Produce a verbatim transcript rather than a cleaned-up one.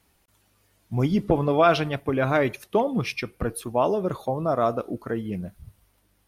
Мої повноваження полягають в тому, щоб працювала Верховна Рада України.